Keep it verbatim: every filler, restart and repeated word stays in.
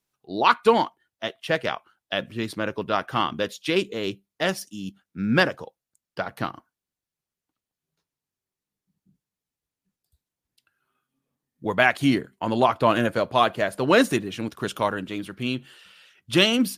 Locked On at checkout at jase medical dot com. That's J A S E medical dot com. We're back here on the Locked On N F L podcast, the Wednesday edition with Chris Carter and James Rapien. James,